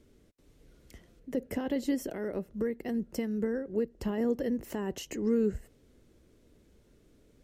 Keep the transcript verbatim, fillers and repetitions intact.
The cottages are of brick and timber with tiled and thatched roof.